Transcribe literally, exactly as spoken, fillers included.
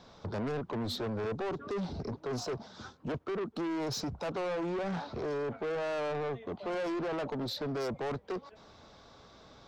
También Comisión de Deporte, entonces yo espero que si está todavía eh, pueda, pueda ir a la Comisión de Deporte.